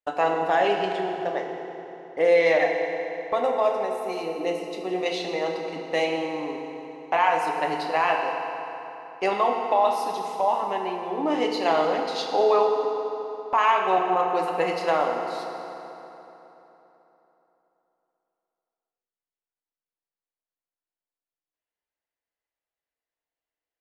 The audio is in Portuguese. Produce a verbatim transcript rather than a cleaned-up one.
tá? Não vai rir também. É, quando eu boto nesse, nesse tipo de investimento que tem prazo para retirada, eu não posso de forma nenhuma retirar antes, ou eu pago alguma coisa para retirar antes?